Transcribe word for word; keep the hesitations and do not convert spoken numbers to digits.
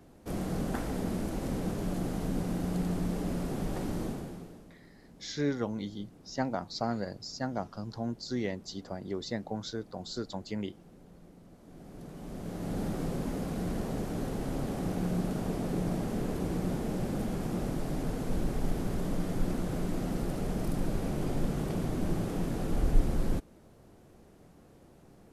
施荣仪，香港商人，香港恒通资源集团有限公司董事总经理。